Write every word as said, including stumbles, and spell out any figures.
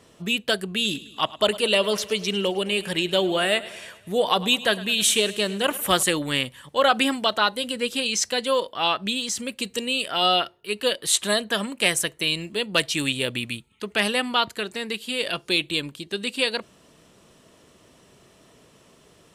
अभी तक भी अपर के लेवल्स पे जिन लोगों ने खरीदा हुआ है वो अभी तक भी इस शेयर के अंदर फंसे हुए हैं। और अभी हम बताते हैं कि देखिए इसका जो अभी इसमें कितनी एक स्ट्रेंथ हम कह सकते हैं इनमें बची हुई है अभी भी। तो पहले हम बात करते हैं देखिए पेटीएम की। तो देखिए अगर